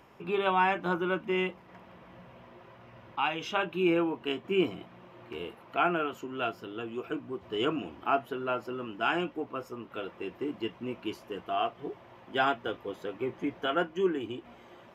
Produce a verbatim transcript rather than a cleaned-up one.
की रिवायत हज़रत आयशा की है। वो कहती हैं कि कान रसूलुल्लाह सल्लल्लाहु अलैहि वसल्लम युहिब्बु तयम्मुन, आप सल्लल्लाहु अलैहि वसल्लम दाएं को पसंद करते थे जितनी की इस्तिताअत हो, जहाँ तक हो सके, फी तरज्जुलिही,